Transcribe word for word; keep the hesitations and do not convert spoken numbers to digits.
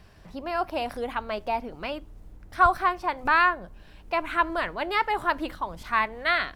ที่ไม่โอเคคือทำไมแกถึงไม่เข้าข้างฉันบ้างแกทำเหมือนว่าเนี่ยเป็นความผิดของฉันน่ะ